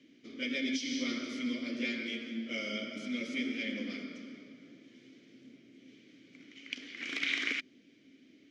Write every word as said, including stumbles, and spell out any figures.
dagli anni cinquanta fino agli anni eh, fino alla fine degli anni novanta.